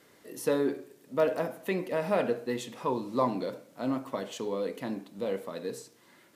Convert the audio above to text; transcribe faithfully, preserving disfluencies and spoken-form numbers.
So, but I think I heard that they should hold longer. I'm not quite sure, I can't verify this.